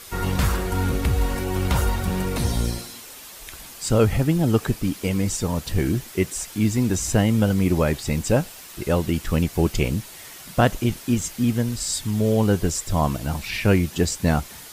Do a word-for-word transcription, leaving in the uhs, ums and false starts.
So having a look at the M S R two, it's using the same millimeter wave sensor, the L D twenty-four ten, but it is even smaller this time, and I'll show you just now.